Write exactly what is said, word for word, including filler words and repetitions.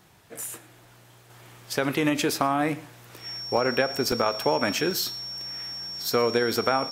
seventeen inches high. Water depth is about twelve inches. So there's about